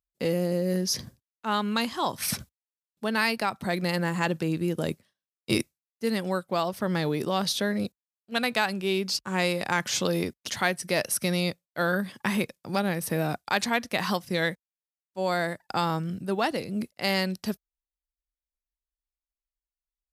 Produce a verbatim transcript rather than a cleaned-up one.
is um, my health. When I got pregnant and I had a baby, like it didn't work well for my weight loss journey. When I got engaged, I actually tried to get skinny or I, why did I say that? I tried to get healthier for um, the wedding and to